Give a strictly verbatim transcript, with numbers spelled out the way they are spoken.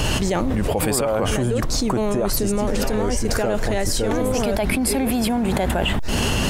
bien. Du professeur, quoi. Il y en a d'autres qui vont justement, justement essayer de faire leur création. C'est que tu n'as qu'une seule vision du tatouage.